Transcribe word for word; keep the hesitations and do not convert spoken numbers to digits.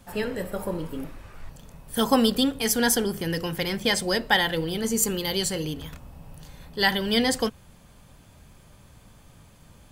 de Zoho Meeting. Zoho Meeting es una solución de conferencias web para reuniones y seminarios en línea. Las reuniones con